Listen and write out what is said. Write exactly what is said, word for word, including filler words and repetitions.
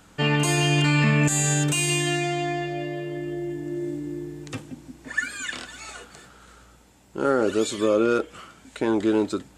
Alright, that's about it. Can't get into